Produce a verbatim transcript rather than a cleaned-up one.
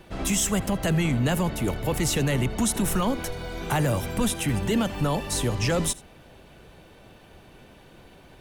Tu souhaites entamer une aventure professionnelle époustouflante? Alors postule dès maintenant sur Jobs.